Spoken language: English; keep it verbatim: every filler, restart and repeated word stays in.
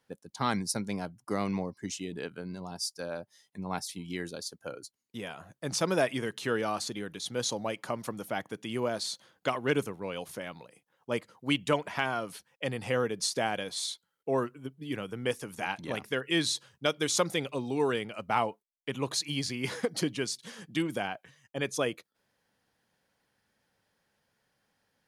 at the time. It's something I've grown more appreciative in the last uh, in the last few years, I suppose. Yeah. And some of that either curiosity or dismissal might come from the fact that the U S got rid of the royal family. Like, we don't have an inherited status or, the, you know, the myth of that. Yeah. Like, there is not, there's something alluring about it. Looks easy to just do that. And it's like,